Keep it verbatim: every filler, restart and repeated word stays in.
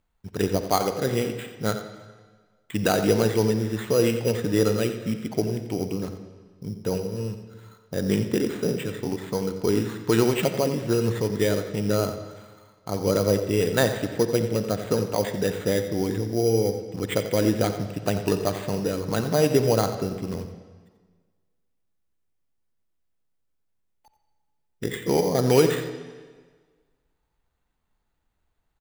a empresa paga para a gente, né? Que daria mais ou menos isso aí, considerando a equipe como um todo, né? Então, é bem interessante a solução. Depois, depois eu vou te atualizando sobre ela, que ainda agora vai ter, né? Se for para implantação tal, se der certo hoje, eu vou, vou te atualizar com o que está a implantação dela. Mas não vai demorar tanto, não. Fechou? À noite.